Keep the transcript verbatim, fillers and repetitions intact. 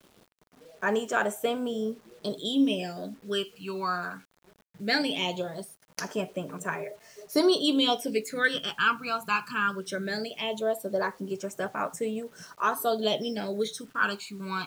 I need y'all to send me an email with your mailing address. I can't think. I'm tired. Send me an email to victoria at embryos dot com with your mailing address so that I can get your stuff out to you. Also, let me know which two products you want